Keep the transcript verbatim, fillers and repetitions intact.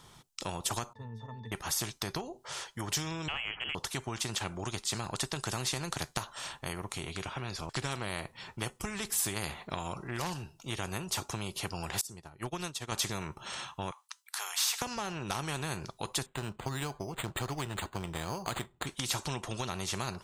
어, 저 같은 사람들이 봤을 때도 요즘 어떻게 볼지는 잘 모르겠지만 어쨌든 그 당시에는 그랬다. 예, 이렇게 얘기를 하면서 그 다음에 넷플릭스의 어, 런이라는 작품이 개봉을 했습니다. 요거는 제가 지금 어, 그 시간만 나면은 어쨌든 보려고 지금 벼르고 있는 작품인데요. 아직 그 이 작품을 본 건 아니지만